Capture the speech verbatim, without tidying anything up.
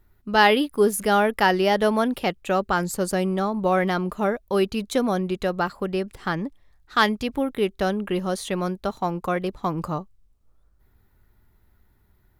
বাৰী কোঁছগাঁৱৰ কালিয়াদমন ক্ষেত্ৰ পাঞ্চজন্য বৰনামঘৰ ঐতিহ্যমণ্ডিত বাসুদেৱ থান শান্তিপুৰ কীৰ্তন গৃহ শ্ৰীমন্ত শংকৰদেৱ সংঘ